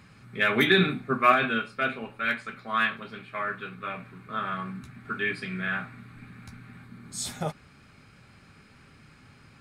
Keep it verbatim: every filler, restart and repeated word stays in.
Yeah, we didn't provide the special effects. The client was in charge of uh, um, producing that. So